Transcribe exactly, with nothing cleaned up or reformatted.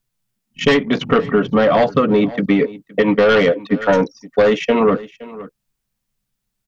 Shape descriptors may also need to be invariant to translation